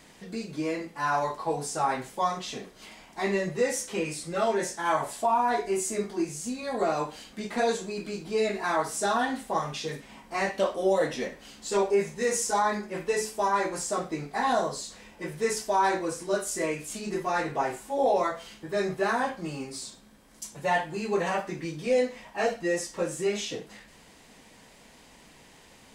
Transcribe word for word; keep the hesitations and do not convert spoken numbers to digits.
Begin our cosine function. And in this case, notice our phi is simply zero because we begin our sine function at the origin. So if this sine, if this phi was something else, if this phi was, let's say, t divided by four, then that means that we would have to begin at this position.